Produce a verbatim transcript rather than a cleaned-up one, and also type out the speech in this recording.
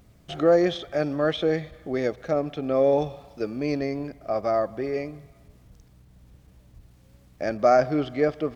grace and mercy, we have come to know the meaning of our being, and by whose gift of